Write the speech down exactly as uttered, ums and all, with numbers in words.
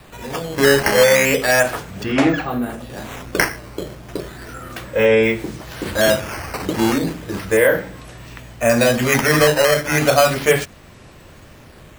Here's A, F, D. On that check. A, F, D is there. And then do we agree that A F D is one hundred fifty?